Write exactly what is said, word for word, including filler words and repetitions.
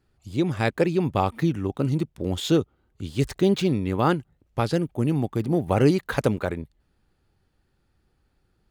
یم ہیکر یم باقی لوٗکن ہٕنٛدۍ پونٛسہٕ یتھ کٔنۍ چھ نوان پزن کُنہ مقدمہٕ ورٲیی ختم کرٕنۍ۔